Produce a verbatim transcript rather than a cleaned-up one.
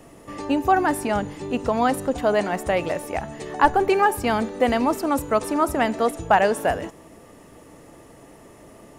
información y cómo escuchó de nuestra iglesia. A continuación, tenemos unos próximos eventos para ustedes.